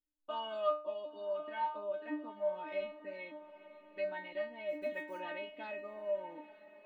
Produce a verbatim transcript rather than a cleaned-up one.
O, o, o otra, o otras como este, de maneras de, de recordar el cargo